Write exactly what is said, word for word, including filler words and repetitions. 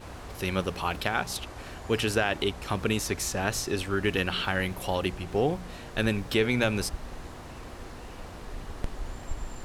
theme of the podcast, which is that a company's success is rooted in hiring quality people and then giving them this